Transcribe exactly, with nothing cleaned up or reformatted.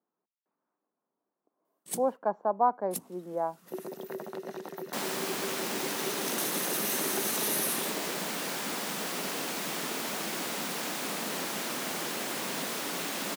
Кошка, собака и свинья.